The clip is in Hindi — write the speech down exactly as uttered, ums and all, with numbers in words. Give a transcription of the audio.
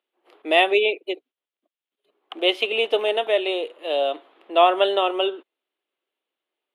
मैं भी बेसिकली तुम्हें ना पहले नॉर्मल नॉर्मल